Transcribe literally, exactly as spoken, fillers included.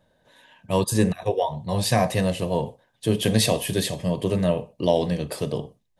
然后自己拿个网，然后夏天的时候，就整个小区的小朋友都在那儿捞那个蝌蚪。